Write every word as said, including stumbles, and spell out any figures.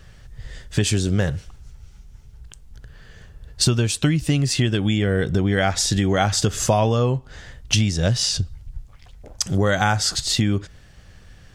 fishers of men. So there's three things here that we are that we are asked to do. We're asked to follow Jesus. We're asked to